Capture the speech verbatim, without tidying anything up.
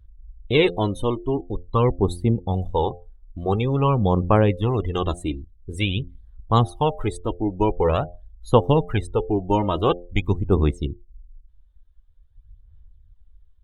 এই অঞ্চলটোৰ উত্তৰ-পশ্চিম অংশ মনিউলৰ মনপা ৰাজ্যৰ অধীনত আছিল, যি পাঁচশ খ্ৰীষ্টপূৰ্বৰ পৰা ছশ খ্ৰীষ্টপূৰ্বৰ মাজত বিকশিত হৈছিল।